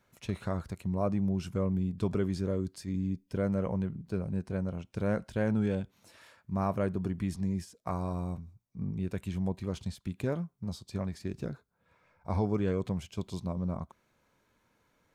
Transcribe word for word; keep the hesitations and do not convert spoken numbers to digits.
v Čechách, taký mladý muž, veľmi dobre vyzerajúci tréner, on je, teda nie tréner, tré, trénuje, má vraj dobrý biznis a je taký, že motivačný speaker na sociálnych sieťach a hovorí aj o tom, že čo to znamená.